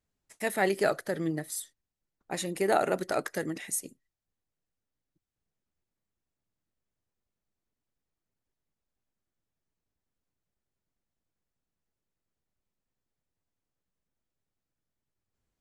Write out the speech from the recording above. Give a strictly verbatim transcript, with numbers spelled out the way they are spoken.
خاف عليكي اكتر من نفسه، عشان كده قربت اكتر من حسين.